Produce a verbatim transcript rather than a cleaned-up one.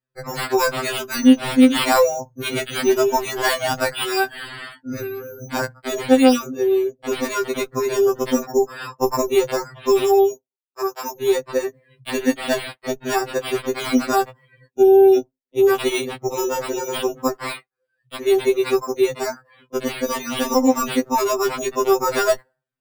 ładnie, żeby nic nie brzmiało, nie mieli do powiedzenia, także tak, ten serial, to serial, tak jak powiedziałem na początku, o kobietach, tworzą kobiety, kiedy przez te prace, przez te dziesięć lat inaczej poglądacie na naszą płeć, więcej niż o kobietach, bo te scenariusze mogą wam się podobać, nie podobać, ale